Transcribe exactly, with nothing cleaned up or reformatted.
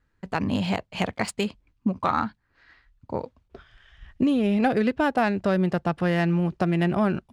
niin her- herkästi mukaan. Kun... Niin, no ylipäätään toimintatapojen muuttaminen on,